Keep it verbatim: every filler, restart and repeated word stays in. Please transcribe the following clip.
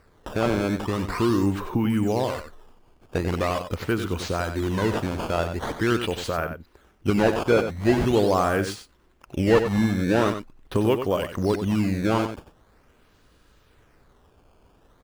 Plan to improve who you are. Thinking about the physical side, the emotional side, the spiritual side. The next step, visualize what you want to look like, what you want